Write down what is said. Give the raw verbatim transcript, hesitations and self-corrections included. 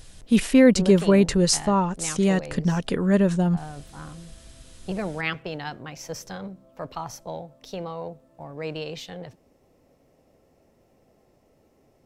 He feared to give way to his thoughts, yet could not get rid of them. Of, um, even ramping up my system for possible chemo or radiation if